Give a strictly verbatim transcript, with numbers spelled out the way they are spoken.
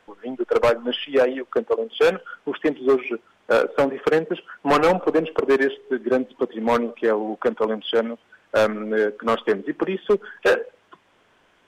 o vinho do trabalho nascia aí, o canto alentejano. Os tempos hoje uh, são diferentes, mas não podemos perder este grande património que é o canto alentejano um, que nós temos. E por isso, uh,